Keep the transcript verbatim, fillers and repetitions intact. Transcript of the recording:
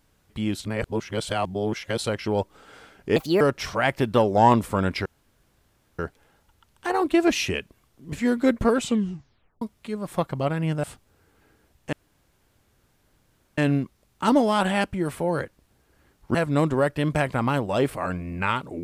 sexual. If you're attracted to lawn furniture, I don't give a shit. If you're a good person, I don't give a fuck about any of that. And, and I'm a lot happier for it. Have no direct impact on my life, are not